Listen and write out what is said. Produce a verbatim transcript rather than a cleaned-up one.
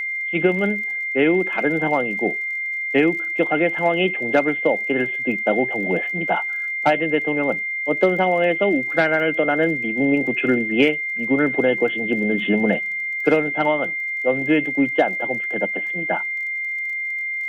지금은 매우 다른 상황이고 매우 급격하게 상황이 종잡을 수 없게 될 수도 있다고 경고했습니다. 바이든 대통령은 어떤 상황에서 우크라이나를 떠나는 미국민 구출을 위해 미군을 보낼 것인지 묻는 질문에 그런 상황은 염두에 두고 있지 않다고 대답했습니다.